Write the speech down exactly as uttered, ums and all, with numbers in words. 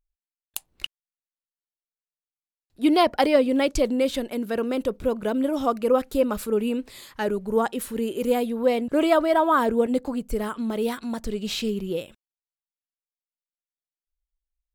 U N E P arĩo United Nation Environmental Program nĩ rũhonge rwa kĩmabũrũri rungu rwa iburi rĩa U N rũrĩa wĩra waruo nĩ kũgitĩra marĩa matũrigicĩirie.